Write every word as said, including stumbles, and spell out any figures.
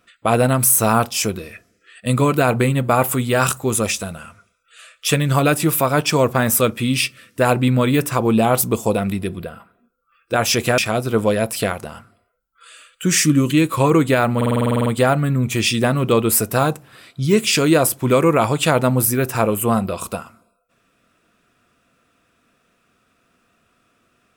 بدنم سرد شده. انگار در بین برف و یخ گذاشتنم. چنین حالتی رو فقط چهار پنج سال پیش در بیماری تب و لرز به خودم دیده بودم. در شکر روایت کردم. تو شلوغی کار و گرم و گرم نون کشیدن و داد و ستد یک شایی از پولا رو رها کردم و زیر ترازو انداختم.